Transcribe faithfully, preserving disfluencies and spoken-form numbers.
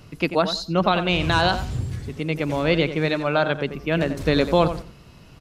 Es que Quash no farmee nada. Se tiene que mover y aquí veremos la repetición, el teleport